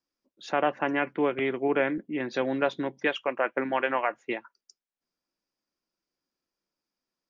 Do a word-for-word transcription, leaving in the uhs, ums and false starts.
Sara Zañartu Egirguren y en segundas nupcias con Raquel Moreno García.